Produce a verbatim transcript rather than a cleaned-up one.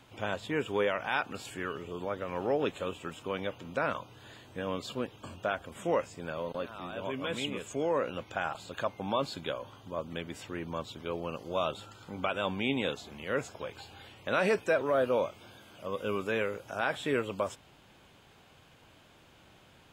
past years, the way our atmosphere is like on a roller coaster, it's going up and down, you know, and swing back and forth, you know. Like now, as we mentioned before in the past, a couple months ago, about maybe three months ago when it was, about El Niños and the earthquakes. And I hit that right on. It was there. Actually, there was about